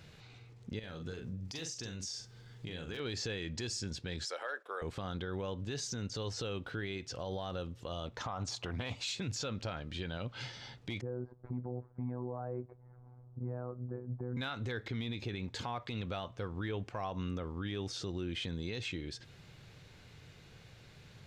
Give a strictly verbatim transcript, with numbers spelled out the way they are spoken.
you know, the distance, you know, they always say distance makes the heart grow fonder. Well, distance also creates a lot of uh, consternation sometimes, you know, because people feel like, you know, they're, they're not there communicating, talking about the real problem, the real solution, the issues.